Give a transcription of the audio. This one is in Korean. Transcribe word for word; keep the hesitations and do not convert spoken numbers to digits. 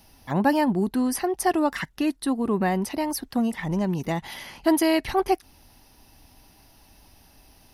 양방향 모두 삼 차로와 갓길 쪽으로만 차량 소통이 가능합니다. 현재 평택